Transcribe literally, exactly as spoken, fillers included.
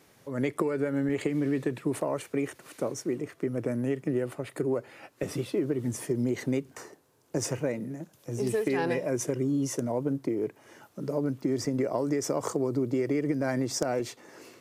Aber nicht gut, wenn man mich immer wieder darauf anspricht, auf das, weil ich bin mir dann irgendwie fast geruhen. Es ist übrigens für mich nicht ein Rennen. Es ist, ist für mich ein riesen Abenteuer. Und Abenteuer sind ja all die Sachen, wo du dir irgendwann sagst,